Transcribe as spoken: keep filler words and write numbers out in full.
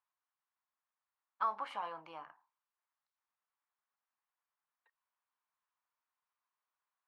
嗯，不需要用电。